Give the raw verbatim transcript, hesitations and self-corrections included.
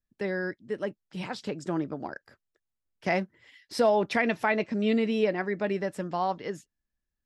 they're, they're like hashtags don't even work. Okay. So trying to find a community and everybody that's involved is